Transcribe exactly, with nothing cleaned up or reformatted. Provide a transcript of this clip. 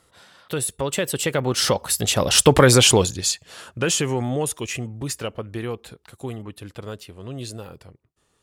То есть, получается, у человека будет шок сначала. Что произошло здесь? Дальше его мозг очень быстро подберет какую-нибудь альтернативу. Ну, не знаю, там,